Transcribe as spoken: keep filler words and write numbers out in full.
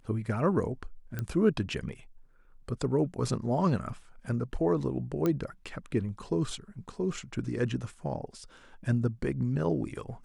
So he got a rope and threw it to Jimmy, but the rope wasn't long enough, and the poor little boy duck kept getting closer and closer to the edge of the falls, and the big mill wheel